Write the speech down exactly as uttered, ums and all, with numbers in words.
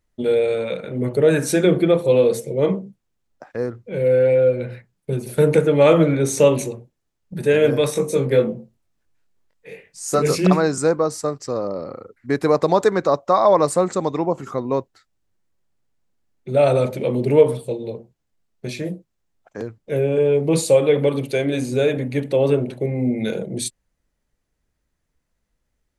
ال- المكرونه تتسلق وكده خلاص تمام. حلو. آه، فانت تبقى عامل الصلصه، بتعمل بقى تمام. الصلصه بجد. الصلصة بتتعمل ماشي. ازاي بقى الصلصة؟ بتبقى طماطم متقطعة ولا صلصة مضروبة في الخلاط؟ لا لا، بتبقى مضروبه في الخلاط. ماشي. حلو. آه، بص اقول لك برضو بتعمل ازاي. بتجيب طماطم تكون